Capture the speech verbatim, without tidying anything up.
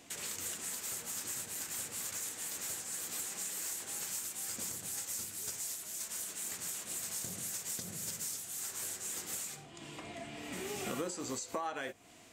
Now this is a spot I